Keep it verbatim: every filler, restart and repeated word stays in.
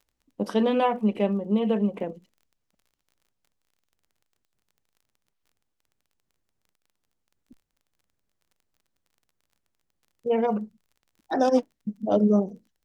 فتخلينا نعرف نكمل، نقدر نكمل. يا رب. انا وإنت ان شاء الله.